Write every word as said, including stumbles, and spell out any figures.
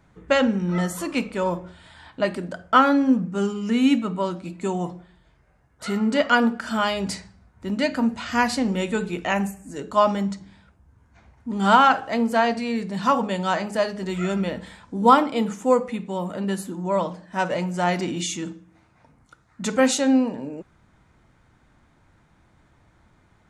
Bemmes gekyo, like the unbelievable gekyo, tende unkind, tende compassion mego gi answer comment. Nga anxiety, how me nga anxiety the yume. One in four people in this world have anxiety issue. Depression